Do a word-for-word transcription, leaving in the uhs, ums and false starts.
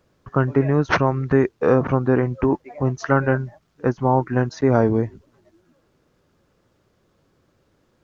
The road continues from there into Queensland as Mount Lindesay Highway.